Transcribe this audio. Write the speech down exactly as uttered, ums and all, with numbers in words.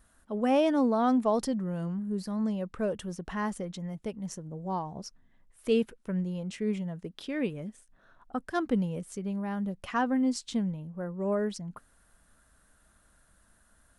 Away in a long vaulted room, whose only approach was a passage in the thickness of the walls, safe from the intrusion of the curious, a company is sitting round a cavernous chimney where roars and